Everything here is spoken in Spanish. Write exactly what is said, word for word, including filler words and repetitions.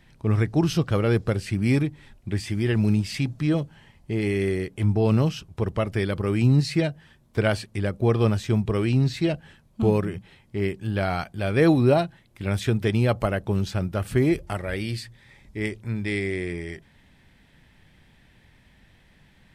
con los recursos que habrá de percibir, recibir el municipio eh, en bonos por parte de la provincia, tras el acuerdo Nación-Provincia, por eh, la, la deuda que la Nación tenía para con Santa Fe a raíz eh, de...